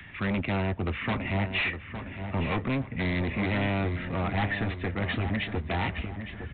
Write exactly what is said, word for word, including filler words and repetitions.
for any kayak with a front hatch um, opening, and if you have uh, access to actually reach the back,